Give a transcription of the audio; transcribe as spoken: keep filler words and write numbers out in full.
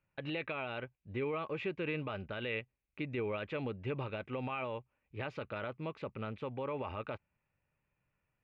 आदल्या काळार देवळां अशे तरेन बांदताले की देवळाच्या मध्यभागांतलो माळो ह्या सकारात्मक सपनांचो बरो वाहक आसता.